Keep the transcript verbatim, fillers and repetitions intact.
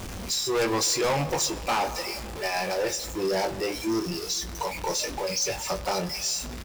Su devoción por su padre le hará descuidar de Julius con consecuencias fatales.